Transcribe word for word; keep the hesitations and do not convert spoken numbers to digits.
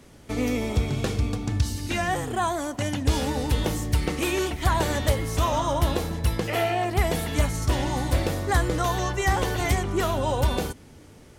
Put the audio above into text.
Tierra de luz, hija del sol, eres de azul, la novia de Dios.